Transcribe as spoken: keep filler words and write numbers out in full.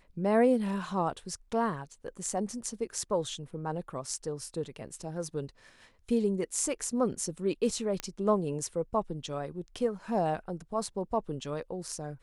Mary in her heart was glad that the sentence of expulsion from Manor Cross still stood against her husband, feeling that six months of reiterated longings for a Popenjoy would kill her and the possible Popenjoy also.